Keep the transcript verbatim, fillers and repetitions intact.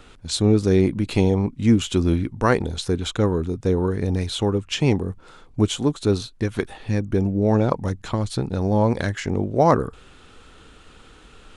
As soon as they became used to the brightness, they discovered that they were in a sort of chamber which looks as if it had been worn out by constant and long action of water.